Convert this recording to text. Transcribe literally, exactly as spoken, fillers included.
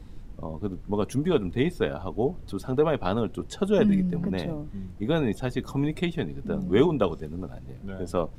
어, 그래도 뭔가 준비가 좀 돼 있어야 하고 좀 상대방의 반응을 좀 쳐줘야 되기 음, 때문에 그쵸. 이거는 사실 커뮤니케이션이거든. 음. 외운다고 되는 건 아니에요. 네. 그래서